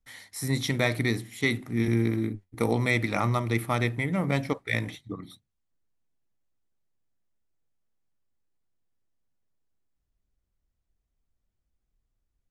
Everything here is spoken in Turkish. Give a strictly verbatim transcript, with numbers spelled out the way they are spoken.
Sizin için belki bir şey e, de olmayabilir, anlamda ifade etmeyebilir ama ben çok beğenmiştim doğrusu.